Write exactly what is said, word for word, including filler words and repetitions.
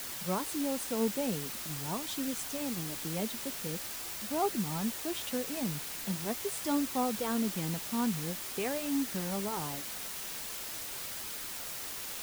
Rosie also obeyed, and while she was standing at the edge of the pit, Grodemon pushed her in and let the stone fall down again upon her, burying her alive.